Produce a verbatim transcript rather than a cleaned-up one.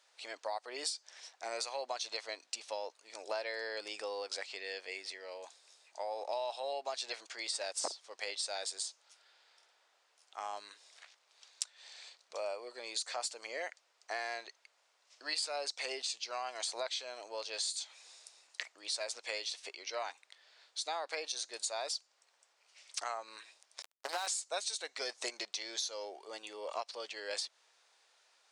document properties, and there's a whole bunch of different default, you can letter, legal, executive, A zero, all, all a whole bunch of different presets for page sizes. Um, but we're going to use custom here, and resize page to drawing or selection. We'll just resize the page to fit your drawing. So now our page is a good size. Um, and that's that's just a good thing to do. So when you upload your